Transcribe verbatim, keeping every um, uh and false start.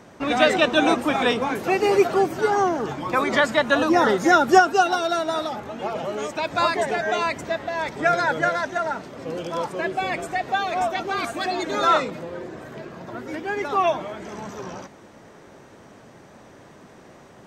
Can we just get the look quickly? Federico, viens. Can we just get the look, viens, please? Viens, viens, viens là, là, là, là. Step back, step back, step back. Viens là, viens là, viens là. Step back, step back, step back. What are you doing? Federico.